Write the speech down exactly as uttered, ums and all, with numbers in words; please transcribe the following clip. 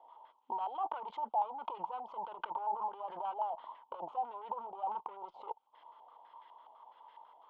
நல்லா படிச்சும் டைமுக்கு எக்ஸாம் சென்டருக்கு போக முடியாததால எக்ஸாம் எழுத முடியாம போயிடுச்சு.